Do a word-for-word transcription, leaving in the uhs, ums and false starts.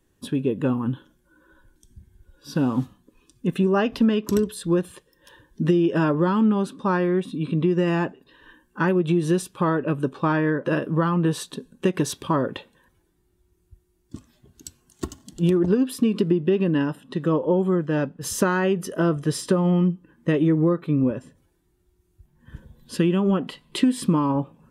as we get going. So if you like to make loops with the uh, round nose pliers, you can do that. I would use this part of the plier, the roundest, thickest part. Your loops need to be big enough to go over the sides of the stone that you're working with. So you don't want too small